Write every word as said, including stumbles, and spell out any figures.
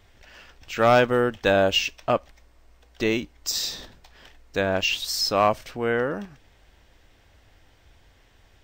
driver dash update dash software